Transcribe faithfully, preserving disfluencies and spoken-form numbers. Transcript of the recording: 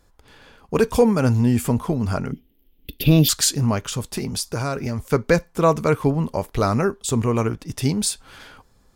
Och det kommer en ny funktion här nu. Tasks in Microsoft Teams. Det här är en förbättrad version av Planner som rullar ut i Teams.